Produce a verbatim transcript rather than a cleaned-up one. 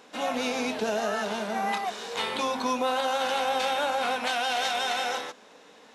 Bonita, Tucumana.